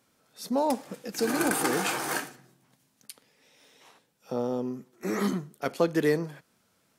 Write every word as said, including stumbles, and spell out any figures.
Small, it's a little fridge. Um, I plugged it in